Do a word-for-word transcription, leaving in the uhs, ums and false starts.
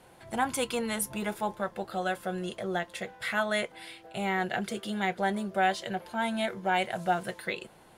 Then I'm taking this beautiful purple color from the Electric palette, and I'm taking my blending brush and applying it right above the crease.